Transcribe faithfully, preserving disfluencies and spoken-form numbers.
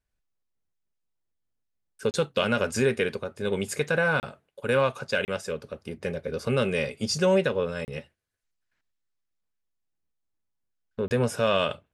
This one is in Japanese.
そう、ちょっと穴がずれてるとかっていうのを見つけたら、これは価値ありますよとかって言ってんだけど、そんなのね、一度も見たことないね。そうでもさ、